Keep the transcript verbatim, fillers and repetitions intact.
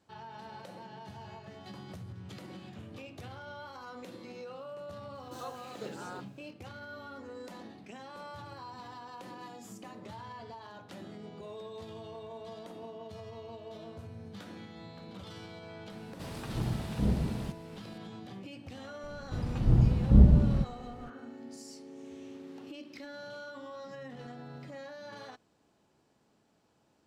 Ikaw ang lakas, kagalakan ko. Ikaw ang Diyos, ikaw ang lakas.